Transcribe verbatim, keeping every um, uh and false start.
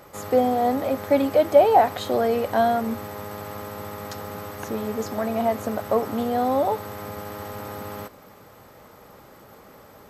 It's been a pretty good day, actually. Um, see, this morning I had some oatmeal.